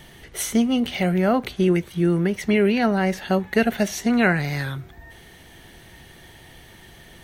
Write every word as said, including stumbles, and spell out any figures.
Singing karaoke with you makes me realize how good of a singer I am.